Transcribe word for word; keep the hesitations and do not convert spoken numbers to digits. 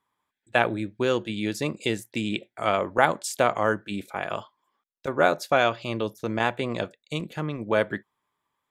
that we will be using is the uh, routes.rb file. The routes file handles the mapping of incoming web requests